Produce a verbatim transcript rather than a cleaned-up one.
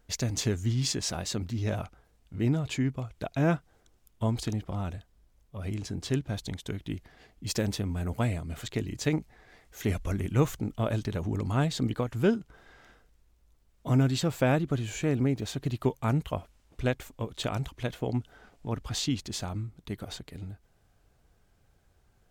i stand til at vise sig som de her vindertyper, der er omstillingsparate og hele tiden tilpasningsdygtige, i stand til at manøvrere med forskellige ting, flere bolde i luften og alt det der hurlumhej, som vi godt ved. Og når de så er færdige på de sociale medier, så kan de gå andre platform, til andre platforme, hvor det er præcis det samme, det gør sig gældende.